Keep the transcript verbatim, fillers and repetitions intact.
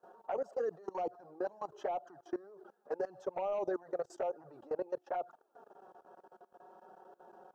I was going to do like the middle of chapter two, and then tomorrow they were going to start in the beginning of chapter